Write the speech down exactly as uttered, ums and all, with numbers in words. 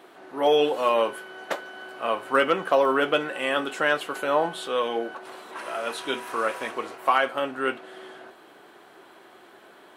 roll of of ribbon, color ribbon, and the transfer film. So uh, that's good for, I think, what is it, five hundred